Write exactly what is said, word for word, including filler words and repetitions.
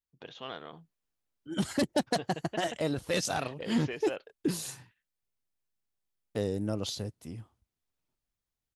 Persona, ¿no? El César. El César. Eh, no lo sé, tío.